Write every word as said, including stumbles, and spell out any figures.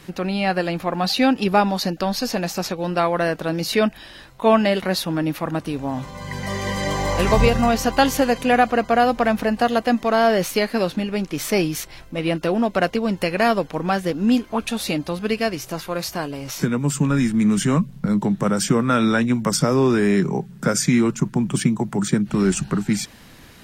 Sintonía de la información y vamos entonces en esta segunda hora de transmisión con el resumen informativo. El gobierno estatal se declara preparado para enfrentar la temporada de estiaje dos mil veintiséis mediante un operativo integrado por más de mil ochocientos brigadistas forestales. Tenemos una disminución en comparación al año pasado de casi ocho punto cinco por ciento de superficie.